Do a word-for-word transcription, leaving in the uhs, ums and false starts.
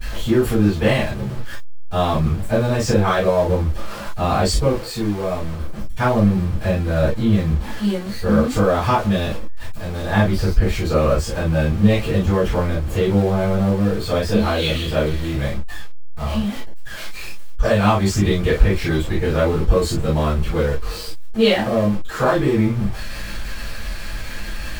here for this band. Um, and then I said hi to all of them. Uh, I spoke to um, Callum and uh, Ian, Ian. For, for a hot minute, and then Abby took pictures of us, and then Nick and George weren't at the table when I went over, so I said hi to them as I was leaving. Um, and obviously didn't get pictures because I would have posted them on Twitter. Yeah. Um, Crybaby.